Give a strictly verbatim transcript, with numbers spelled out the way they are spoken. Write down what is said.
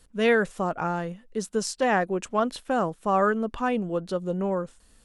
There, thought I, is the stag which once fell far in the pine woods of the north.